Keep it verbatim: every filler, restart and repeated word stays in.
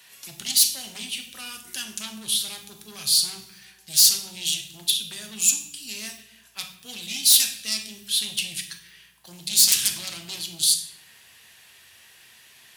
e principalmente para tentar mostrar à população de São Luís de Pontes Belos o que é a polícia técnico-científica. Como disse agora mesmo os